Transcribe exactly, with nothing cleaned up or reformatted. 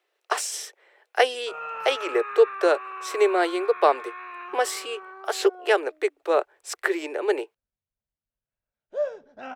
ꯑꯁ! ꯑꯩ ꯑꯩꯒꯤ ꯂꯦꯞꯇꯣꯞꯇ ꯁꯤꯅꯦꯃꯥ ꯌꯦꯡꯕ ꯄꯥꯝꯗꯦ꯫ ꯃꯁꯤ ꯑꯁꯨꯛ ꯌꯥꯝꯅ ꯄꯤꯛꯄ ꯁ꯭ꯀ꯭ꯔꯤꯟ ꯑꯃꯅꯤ꯫